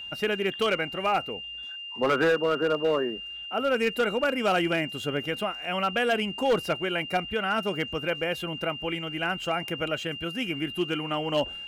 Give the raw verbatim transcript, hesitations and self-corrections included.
Buonasera direttore, ben trovato. Buonasera, buonasera a voi. Allora direttore, come arriva la Juventus? Perché insomma è una bella rincorsa quella in campionato che potrebbe essere un trampolino di lancio anche per la Champions League in virtù dell'uno a uno